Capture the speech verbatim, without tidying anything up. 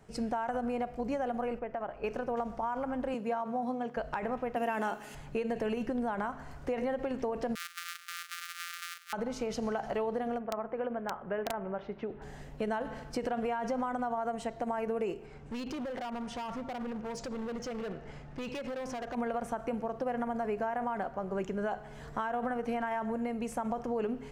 താരതമ്യേന പുതിയ തലമുറയിൽപ്പെട്ടവർ എത്രത്തോളം പാർലമെന്ററി വ്യാമോഹങ്ങൾക്ക് അടിമപ്പെട്ടവരാണ് എന്ന് തെളിയിക്കുന്നതാണ് തിരഞ്ഞെടുപ്പിൽ തോറ്റ അതിനുശേഷമുള്ള രോദനങ്ങളും പ്രവർത്തികളുമെന്ന് ബൽറാം വിമർശിച്ചു. എന്നാൽ ചിത്രം വ്യാജമാണെന്ന വാദം ശക്തമായതോടെ വി ടി ബൽറാമും ഷാഫി പറമ്പിലും പോസ്റ്റ് പിൻവലിച്ചെങ്കിലും പി കെ ഫിറോസ് അടക്കമുള്ളവർ സത്യം പുറത്തുവരണമെന്ന വികാരമാണ് പങ്കുവയ്ക്കുന്നത്. ആരോപണ വിധേയനായ മുൻ എം പി സമ്പത്ത് പോലും